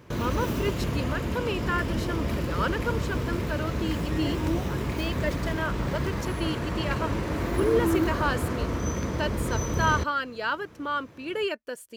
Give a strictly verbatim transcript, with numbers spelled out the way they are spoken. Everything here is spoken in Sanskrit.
मम फ्रिज् किमर्थम् एतादृशं भयानकं शब्दं करोति इति अन्ते कश्चन अवगच्छति इति अहम् उल्लसितः अस्मि। तत् सप्ताहान् यावत् मां पीडयत् अस्ति।